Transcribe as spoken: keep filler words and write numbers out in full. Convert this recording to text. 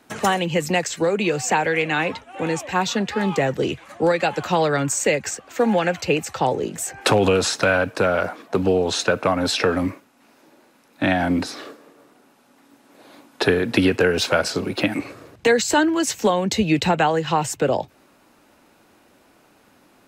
Planning his next rodeo Saturday night when his passion turned deadly. Roy got the call around six from one of Tate's colleagues. Told us that uh, the bull stepped on his sternum and to, to get there as fast as we can. Their son was flown to Utah Valley Hospital.